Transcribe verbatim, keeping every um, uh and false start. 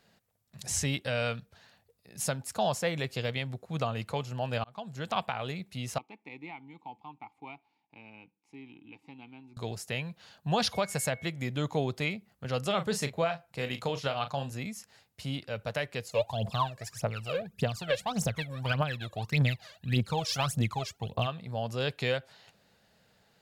c'est, euh, c'est un petit conseil là, qui revient beaucoup dans les coachs du monde des rencontres. Je veux t'en parler, puis ça va peut-être t'aider à mieux comprendre parfois euh, le phénomène du ghosting. Moi, je crois que ça s'applique des deux côtés, mais je vais te dire un, un peu c'est quoi que les coachs de rencontre disent, puis euh, peut-être que tu vas comprendre qu'est-ce que ça veut dire. Puis ensuite, ben, je pense que ça s'applique vraiment les deux côtés, mais les coachs, souvent, c'est des coachs pour hommes. Ils vont dire que